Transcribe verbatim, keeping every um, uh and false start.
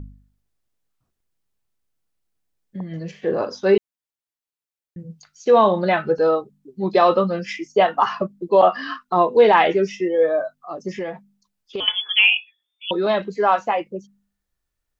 嗯，是的，所以嗯，希望我们两个的目标都能实现吧。不过呃，未来就是呃，就是我永远不知道下一刻。